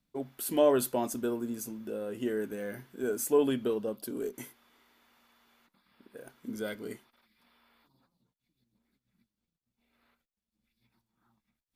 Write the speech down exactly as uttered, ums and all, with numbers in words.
small responsibilities uh, here or there. Yeah, slowly build up to it. Yeah, exactly.